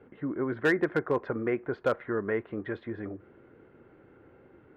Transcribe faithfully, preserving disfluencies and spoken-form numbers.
you, it was very difficult to make the stuff you were making just using